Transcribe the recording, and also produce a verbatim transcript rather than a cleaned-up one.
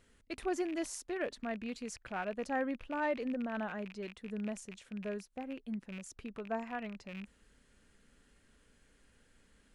It was in this spirit, my beauteous Clara, that I replied in the manner I did to the message from those very infamous people, the Harringtons.